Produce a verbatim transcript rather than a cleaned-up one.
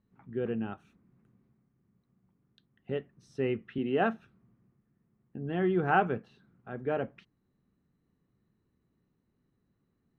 Good enough. Hit Save P D F, and there you have it. I've got a